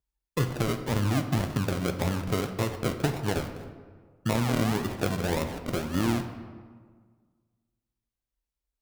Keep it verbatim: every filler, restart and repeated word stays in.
Mein Name ist Andreas Proje.